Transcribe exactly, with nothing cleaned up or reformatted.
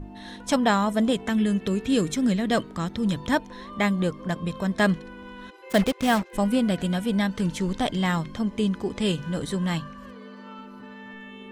Trong đó, vấn đề tăng lương tối thiểu cho người lao động có thu nhập thấp đang được đặc biệt quan tâm. Phần tiếp theo, phóng viên Đài Tiếng nói Việt Nam thường trú tại Lào thông tin cụ thể nội dung này.